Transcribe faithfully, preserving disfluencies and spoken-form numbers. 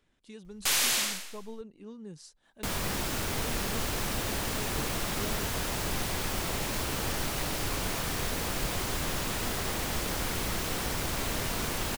She has been stricken with trouble and illness, and